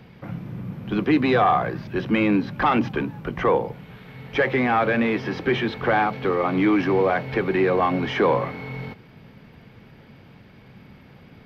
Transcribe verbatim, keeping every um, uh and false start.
To the P B Rs, this means constant patrol, checking out any suspicious craft or unusual activity along the shore.